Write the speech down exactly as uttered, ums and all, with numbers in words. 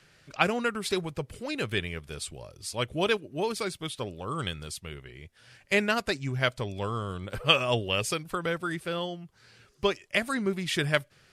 I don't understand what the point of any of this was. Like, what it, what was I supposed to learn in this movie? And not that you have to learn a lesson from every film, but every movie should have